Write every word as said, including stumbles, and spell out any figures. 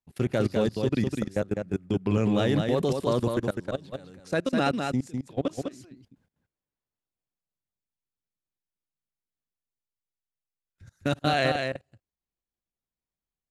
o Freakazoid sobre isso, tá ligado? Dublando lá e ele bota as falas do Freakazoid, cara. Sai do nada, nada, sim, como assim? Ah, é.